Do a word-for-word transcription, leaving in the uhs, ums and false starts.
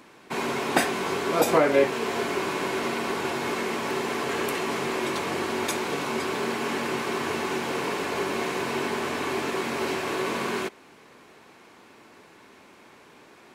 That's fine, Nick.